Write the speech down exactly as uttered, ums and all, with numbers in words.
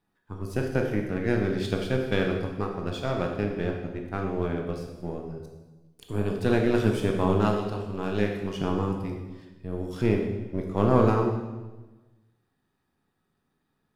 אנחנו נצטרך קצת להתרגל ולהשתפשף אה, לתוכנה החדשה, ואתם ביחד איתנו אה, בסיפור הזה. ואני רוצה להגיד לכם שבעונה הזאת אנחנו נעלה, כמו שאמרתי, אורחים מכל העולם,